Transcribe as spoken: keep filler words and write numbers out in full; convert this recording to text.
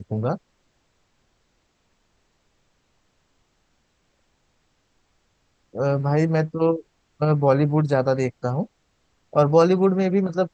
लिखूंगा। अ, भाई मैं तो अ, बॉलीवुड ज्यादा देखता हूँ। और बॉलीवुड में भी मतलब